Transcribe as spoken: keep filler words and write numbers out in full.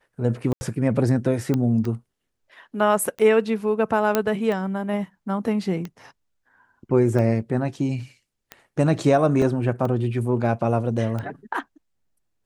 Eu lembro que você que me apresentou esse mundo. Nossa, eu divulgo a palavra da Rihanna, né? Não tem jeito. Pois é, pena que, pena que ela mesma já parou de divulgar a palavra dela.